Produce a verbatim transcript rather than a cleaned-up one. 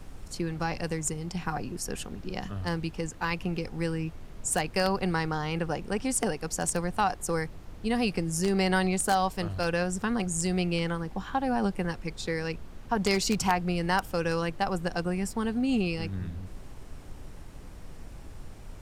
to invite others into how I use social media, uh-huh. um, because I can get really psycho in my mind of like, like you say, like obsess over thoughts, or you know how you can zoom in on yourself in uh-huh. photos. If I'm like zooming in on like, well, how do I look in that picture? Like, how dare she tag me in that photo? Like that was the ugliest one of me. Like, mm-hmm.